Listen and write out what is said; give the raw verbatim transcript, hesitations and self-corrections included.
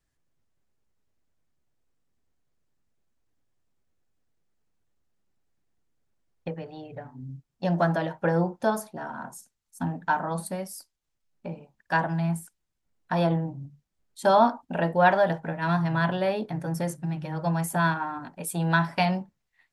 Qué peligro. Y en cuanto a los productos, las son arroces, eh, carnes, hay algún... Yo recuerdo los programas de Marley, entonces me quedó como esa, esa imagen